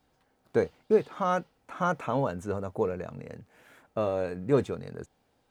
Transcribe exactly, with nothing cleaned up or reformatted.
对，因为他他谈完之后，他过了两年，呃，六九年的